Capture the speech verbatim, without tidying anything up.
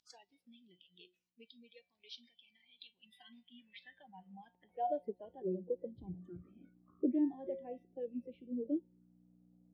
Charges नहीं लगेंगे। Wikimedia foundation का कहना है कि वो इंसानों की मुश्तरका मालूमात ज़्यादा से ज़्यादा लोगों को पहुँचाना चाहते हैं। प्रोग्राम आज अट्ठाईस फरवरी से शुरू होगा।